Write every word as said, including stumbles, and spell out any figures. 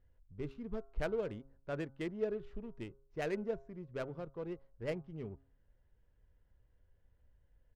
বেশিরভাগ খেলোয়াড়ই তাদের কেরিয়ারের শুরুতে চ্যালেঞ্জার সিরিজ ব্যবহার করে র্যাঙ্কিংয়ে উঠতে।